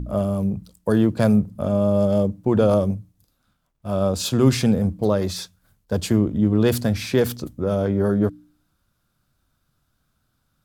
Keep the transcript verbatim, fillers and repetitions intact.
um, or you can uh, put a, a solution in place that you, you lift and shift uh, your, your